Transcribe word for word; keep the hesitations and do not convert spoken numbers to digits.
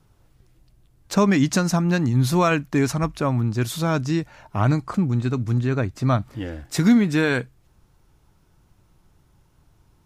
처음에 이천삼 년 인수할 때의 산업자원 문제를 수사하지 않은 큰 문제도 문제가 있지만 예. 지금 이제